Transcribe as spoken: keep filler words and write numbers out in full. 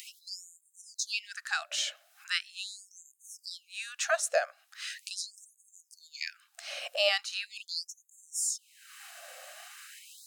Train with a coach that you you trust them. And you